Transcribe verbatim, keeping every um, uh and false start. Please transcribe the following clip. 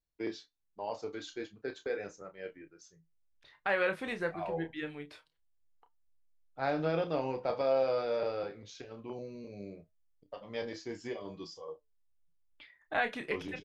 Fez, nossa, eu vejo que fez muita diferença na minha vida, assim. Ah, eu era feliz na época que eu Au. bebia muito. Ah, eu não era não, eu tava enchendo um. Eu tava me anestesiando só. Ah, é que, é que Hoje em dia